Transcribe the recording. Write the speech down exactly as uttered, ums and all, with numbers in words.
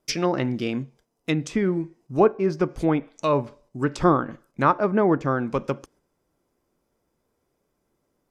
emotional endgame? And two, what is the point of return? Not of no return, but the